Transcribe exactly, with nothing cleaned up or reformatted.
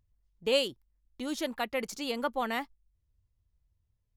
டேய், tuition cut அடிச்சுட்டு எங்க போன?